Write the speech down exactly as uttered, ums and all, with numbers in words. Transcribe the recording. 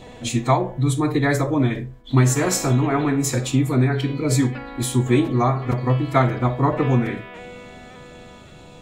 digital dos materiais da Bonéria. Mas essa não é uma iniciativa, né, aqui do Brasil. Isso vem lá da própria Itália, da própria Bonéria.